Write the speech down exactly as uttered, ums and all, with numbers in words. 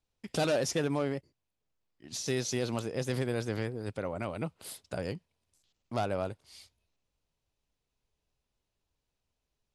Claro, es que el movimiento. Sí, sí, es más, es difícil, es difícil, pero bueno, bueno, está bien. Vale, vale.